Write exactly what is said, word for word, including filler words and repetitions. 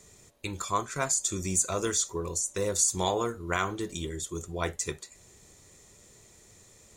In contrast to these other squirrels, they have smaller, rounded ears with white tipped.